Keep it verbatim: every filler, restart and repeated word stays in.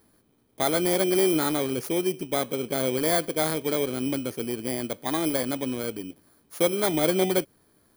பல நேரங்களில் நான் அவர்களை சோதித்து பார்ப்பதற்காக விளையாட்டுக்காக கூட ஒரு நண்பன் சொல்லியிருக்கேன், என்கிட்ட பணம் இல்லை என்ன பண்ணுவேன் அப்படின்னு. சொன்ன மறுநிமிட